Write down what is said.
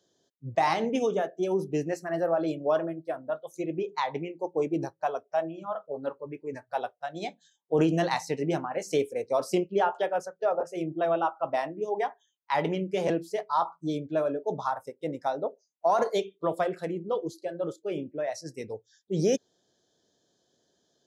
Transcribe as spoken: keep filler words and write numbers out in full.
Ban भी हो जाती है उस बिजनेस मैनेजर वाले इन्वायरमेंट के अंदर, तो फिर भी एडमिन को कोई भी धक्का लगता नहीं है और ओनर को भी कोई धक्का लगता नहीं है, ओरिजिनल एसेट्स भी हमारे सेफ रहते हैं। और सिंपली आप क्या कर सकते हो, अगर से एम्प्लॉय वाला आपका बैन भी हो गया, एडमिन के हेल्प से आप ये एम्प्लॉय वाले को बाहर फेंक के निकाल दो और एक प्रोफाइल खरीद लो, उसके अंदर उसको एम्प्लॉय एसेट्स दे दो। तो ये